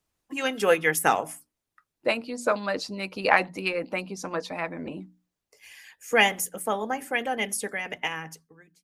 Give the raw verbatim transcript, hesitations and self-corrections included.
you enjoyed yourself. Thank you so much, Nikki. I did. Thank you so much for having me. Friends, follow my friend on Instagram at Routine.